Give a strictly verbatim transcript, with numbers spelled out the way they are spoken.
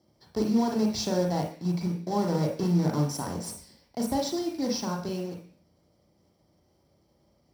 but you want to make sure that you can order it in your own size, especially if you're shopping